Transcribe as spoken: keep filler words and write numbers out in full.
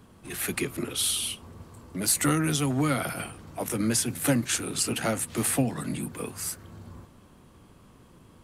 Forgiveness. Mystra is aware of the misadventures that have befallen you both.